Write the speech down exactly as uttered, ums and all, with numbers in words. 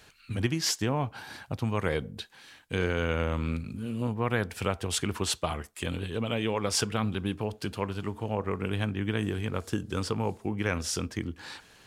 Men det visste jag att hon var rädd. Uh, hon var rädd för att jag skulle få sparken. Jag menar, jag och Lasse Brandeby på åttiotalet i lokaler och det hände ju grejer hela tiden som var på gränsen till